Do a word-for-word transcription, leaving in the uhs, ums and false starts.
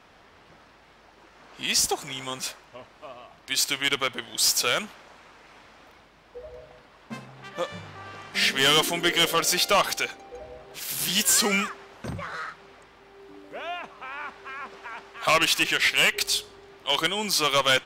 Hier ist doch niemand. Bist du wieder bei Bewusstsein? Schwerer vom Begriff, als ich dachte. Wie zum... Habe ich dich erschreckt? Auch in unserer weiten